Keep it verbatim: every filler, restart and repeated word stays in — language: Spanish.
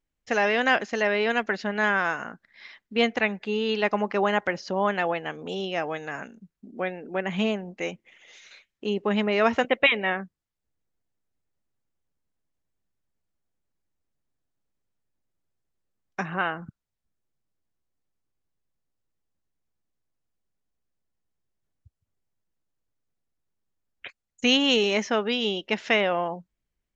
Se la ve una, se la veía una persona bien tranquila, como que buena persona, buena amiga, buena, buen, buena gente. Y pues y me dio bastante pena. Ajá. Sí, eso vi, qué feo.